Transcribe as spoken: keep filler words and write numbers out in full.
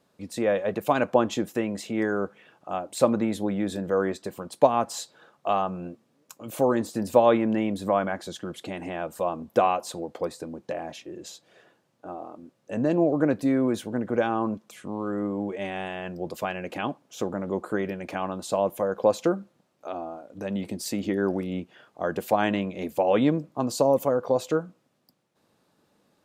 You can see I, I define a bunch of things here. Uh, some of these we'll use in various different spots. Um, for instance, volume names and volume access groups can't have um, dots, so we'll replace them with dashes. Um, and then what we're going to do is we're going to go down through and we'll define an account. So we're going to go create an account on the SolidFire cluster. Uh, then you can see here we are defining a volume on the SolidFire cluster.